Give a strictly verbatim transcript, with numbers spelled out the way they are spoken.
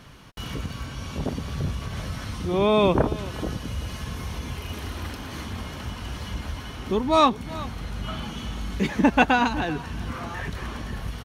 Oh. Turbo.